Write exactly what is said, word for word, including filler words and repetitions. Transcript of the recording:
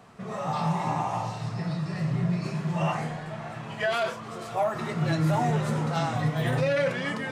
You guys, it's hard to get in that zone sometimes, man. Yeah, dude.